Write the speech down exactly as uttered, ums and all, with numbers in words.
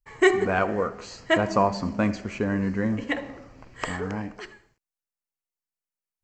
That works. That's awesome. Thanks for sharing your dream. Yeah. All right.